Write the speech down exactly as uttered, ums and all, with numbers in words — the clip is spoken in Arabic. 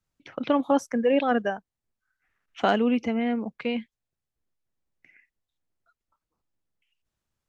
قلت لهم خلاص اسكندرية الغردقة. فقالوا لي تمام اوكي.